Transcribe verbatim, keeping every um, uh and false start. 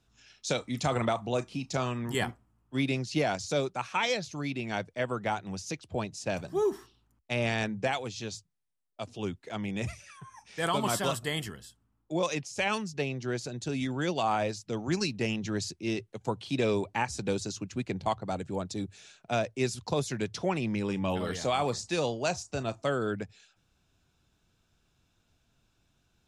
So you're talking about blood ketone yeah. readings? Yeah. So the highest reading I've ever gotten was six point seven. Woo. And that was just a fluke. I mean, that almost sounds blood, dangerous. Well, it sounds dangerous until you realize the really dangerous it, for ketoacidosis, which we can talk about if you want to, uh, is closer to twenty millimolar. Oh, yeah. So I was still less than a third